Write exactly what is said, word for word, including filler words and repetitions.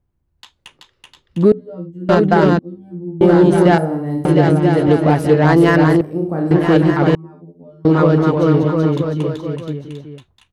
Goodluck Jonathan, onyeisiala Naịjirịa, lekwasịrị anya na nkwalite agụmakwụkwọ n'ogo ọchịchị ya.